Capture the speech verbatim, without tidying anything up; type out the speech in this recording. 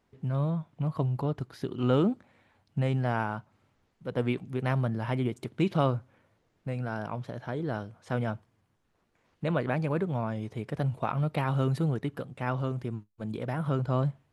nó nó không có thực sự lớn, nên là và tại vì Việt Nam mình là hay giao dịch trực tiếp thôi, nên là ông sẽ thấy là sao nhờ, nếu mà bán trang web nước ngoài thì cái thanh khoản nó cao hơn, số người tiếp cận cao hơn thì mình dễ bán hơn thôi.